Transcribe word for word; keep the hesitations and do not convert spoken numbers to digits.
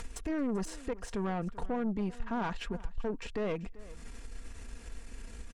theory was fixed around corned beef hash with poached egg.